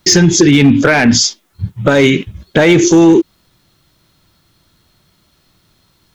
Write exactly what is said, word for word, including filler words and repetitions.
century in France by Taifu